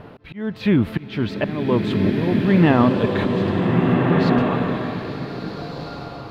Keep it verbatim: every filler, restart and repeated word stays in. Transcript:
Pier two features Antelope's world-renowned acoustic